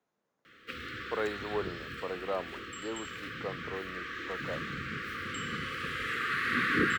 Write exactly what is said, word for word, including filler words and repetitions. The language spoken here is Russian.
Произвольная программа. Девушки контрольный прокат.